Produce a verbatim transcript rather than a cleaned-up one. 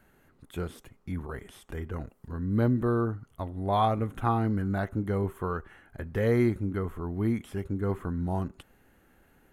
just erased. They don't remember a lot of time, and that can go for a day, it can go for weeks, it can go for months.